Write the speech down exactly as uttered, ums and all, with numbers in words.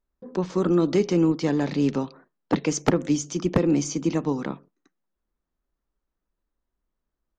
furono detenuti all'arrivo perché sprovvisti di permessi di lavoro.